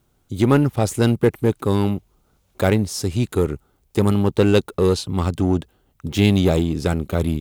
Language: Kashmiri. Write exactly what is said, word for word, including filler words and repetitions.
یِمن فصلن پٮ۪ٹھ مےٚ کٲم کرٕنۍ صحیح کٔر تِمن مُتعلق ٲس محدوٗد جیٖن یٲیی زانکٲری۔